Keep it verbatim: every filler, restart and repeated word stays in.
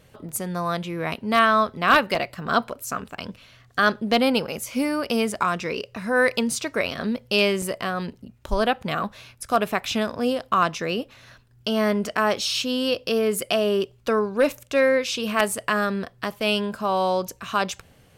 It's in the laundry right now. Now I've got to come up with something. Um, but anyways, who is Audrey? Her Instagram is, um, pull it up now. It's called Affectionately Audrey. And uh, she is a thrifter. She has um, a thing called Hodge